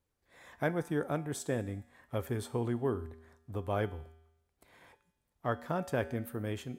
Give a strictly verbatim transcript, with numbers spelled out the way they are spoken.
and with your understanding of His holy word, the Bible. Our contact information